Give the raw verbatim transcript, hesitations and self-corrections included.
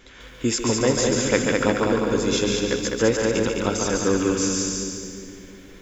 His comments reflect the government position expressed in the past several years.